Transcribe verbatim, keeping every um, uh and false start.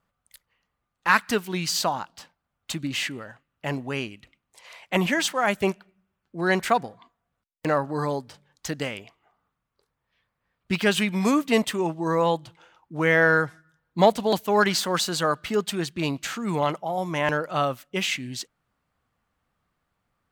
Actively sought, to be sure, and weighed. And here's where I think we're in trouble in our world today. Because we've moved into a world where multiple authority sources are appealed to as being true on all manner of issues.